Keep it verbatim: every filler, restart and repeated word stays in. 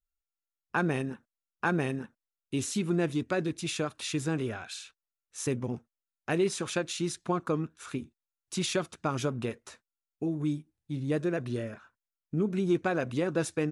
Amen. Amen. Et si vous n'aviez pas de t-shirt chez un L H? C'est bon. Allez sur chatcheese point com, free. T-shirt par JobGet. Oh oui, il y a de la bière. N'oubliez pas la bière d'Aspen,